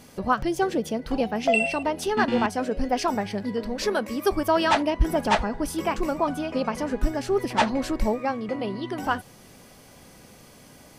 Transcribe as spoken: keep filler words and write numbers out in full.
的话，喷香水前涂点凡士林。上班千万别把香水喷在上半身，你的同事们鼻子会遭殃，应该喷在脚踝或膝盖。出门逛街可以把香水喷在梳子上，然后梳头，让你的每一根发